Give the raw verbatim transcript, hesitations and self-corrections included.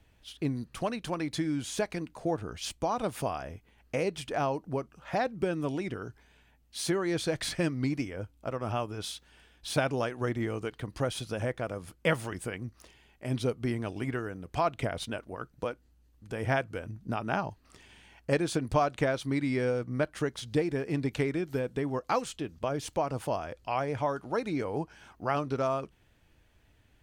In twenty twenty-two's second quarter, Spotify edged out what had been the leader, SiriusXM Media. I don't know how this satellite radio that compresses the heck out of everything ends up being a leader in the podcast network, but they had been, not now. Edison Podcast Media Metrics data indicated that they were ousted by Spotify. iHeartRadio rounded out